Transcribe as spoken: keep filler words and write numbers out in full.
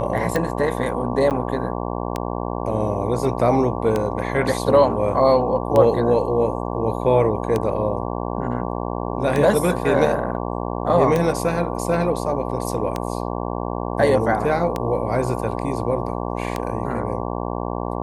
بحيث ان انت تافه قدامه كده. اه لازم تعامله ب- بحرص باحترام، و... اه، و... واقوار و... كده. و... وقار وكده اه. مم. لا هي خلي بس بالك، ف هي م... هي اه مهنة سهل سهلة وصعبة في نفس الوقت. يعني ايوه فعلا. ممتعة و- وعايزة تركيز برضه، مش أي مم. كلام.